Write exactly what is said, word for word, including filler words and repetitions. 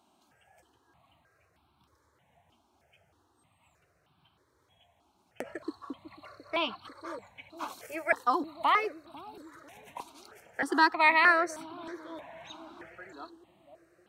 Hey, you oh, bye. That's the back of our house.